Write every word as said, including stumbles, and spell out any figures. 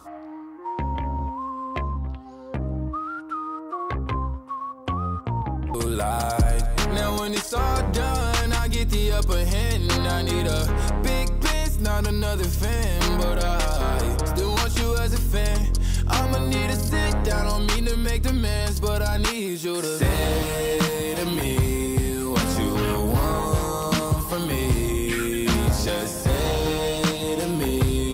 Now when it's all done, I get the upper hand. I need a big piece, not another fan, but I still want you as a fan. I'ma need to sit down, don't mean to make demands, but I need you to say to me what you want from me. Just say to me.